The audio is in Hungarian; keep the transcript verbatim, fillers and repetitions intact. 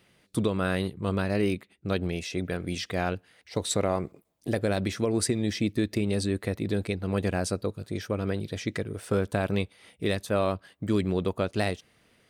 tudomány ma már elég nagy mélységben vizsgál, sokszor a legalábbis valószínűsítő tényezőket, időnként a magyarázatokat is valamennyire sikerül föltárni, illetve a gyógymódokat lehet